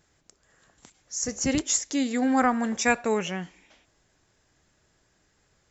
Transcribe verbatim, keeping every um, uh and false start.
сатирический юмор о уничтоже